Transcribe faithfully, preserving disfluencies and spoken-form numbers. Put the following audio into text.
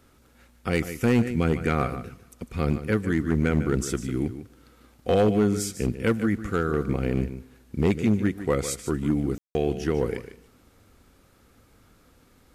I thank my God upon every remembrance of you, always in every prayer of mine, making request for you with all joy,